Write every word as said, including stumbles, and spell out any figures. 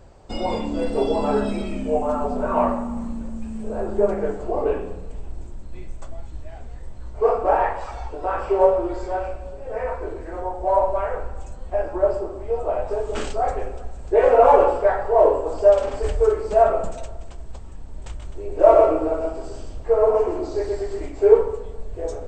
twenty-six to one hundred eighty-four miles an hour. And that is going to conclude it. Cliff Bax does not show up for this session. He didn't have to. He's your number one qualifier. Has the rest of the field at tenth and second. David Owens got close with seventy-six thirty-seven. Dean Dove, who's up to coach, with six sixty-two. Kevin